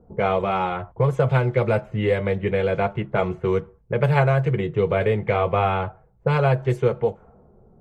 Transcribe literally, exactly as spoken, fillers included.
กล่าวว่าความสัมพันธ์กับรัสเซียแม้นอยู่ในระดับที่ต่ำสุดและประธานาธิบดีโจไบเดนกล่าวว่าสหรัฐจะช่วยปก